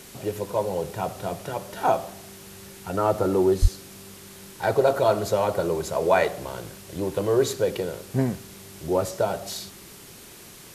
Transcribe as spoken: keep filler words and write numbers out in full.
You for come out, tap, tap, tap, tap. And Arthur Lewis, I could have called Mister Arthur Lewis a white man. You to me respect, you know. Hmm. Go a starch.